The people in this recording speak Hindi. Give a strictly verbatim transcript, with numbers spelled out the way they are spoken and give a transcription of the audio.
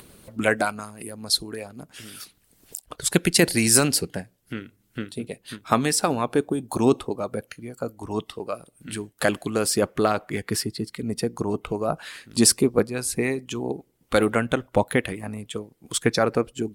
ब्लड आना या मसूड़े आना, तो उसके पीछे रीजंस होते हैं, ठीक है। हमेशा वहाँ पे कोई ग्रोथ होगा, बैक्टीरिया का ग्रोथ होगा, जो कैलकुलस या प्लाक या किसी चीज़ के नीचे ग्रोथ होगा, जिसकी वजह से जो पेरियोडोंटल पॉकेट है, यानी जो उसके चारों तरफ जो